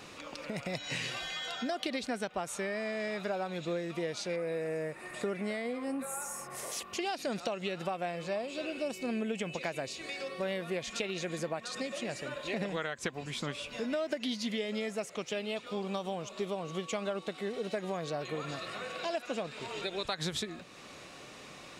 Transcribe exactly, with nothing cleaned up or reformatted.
No kiedyś na zapasy, w Radomiu były, wiesz, turniej, więc przyniosłem w torbie dwa węże, żeby po prostu ludziom pokazać, bo wiesz, chcieli, żeby zobaczyć, no i przyniosłem. Jaka była reakcja publiczności? No takie zdziwienie, zaskoczenie, kurno wąż, ty wąż, wyciąga rutek, rutek wąża, kurno, ale w porządku. I to było tak, że... Przy...